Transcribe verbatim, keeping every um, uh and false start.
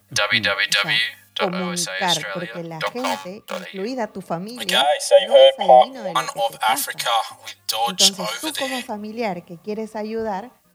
w w w dot o s a australia dot com dot a u. Okay, so you heard part one of Africa with Dodge over there. Entonces tú como familiar que quieres ayudar